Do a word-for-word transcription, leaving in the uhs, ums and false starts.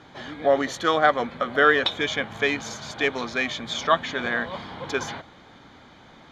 while we still have a, a very efficient face stabilization structure there to